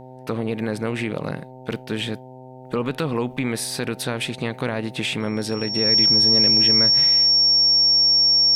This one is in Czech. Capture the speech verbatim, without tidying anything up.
toho nikdy nezneužívali, protože bylo by to hloupý, my se docela všichni jako rádi těšíme mezi lidi a když mezi ně nemůžeme,